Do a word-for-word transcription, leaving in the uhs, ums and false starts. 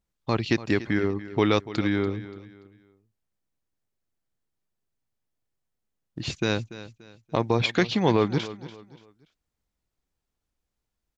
Hareket yapıyor, gol attırıyor. İşte. Ha başka kim olabilir?